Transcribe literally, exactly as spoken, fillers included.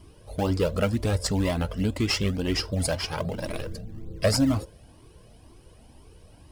holdja gravitációjának lökéséből és húzásából ered. Ezen a